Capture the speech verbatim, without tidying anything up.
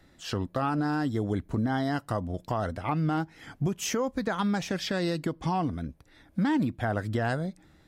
سلطانة يو البناية قابو قارد عما بوتشوبد عما شرشاية جو بارلمنت ماني بالغ جاوي